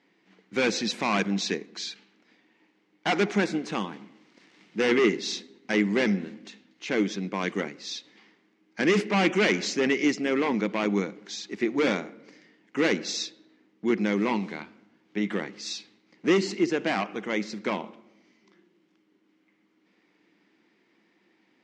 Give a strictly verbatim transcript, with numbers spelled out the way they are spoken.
verses five and six. At the present time, there is a remnant chosen by grace. And if by grace, then it is no longer by works. If it were, grace would no longer be grace. This is about the grace of God.